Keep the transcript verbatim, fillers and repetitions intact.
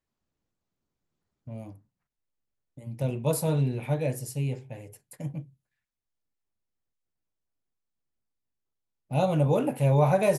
اه، انت البصل حاجة أساسية في حياتك. اه، ما انا بقول لك هو حاجة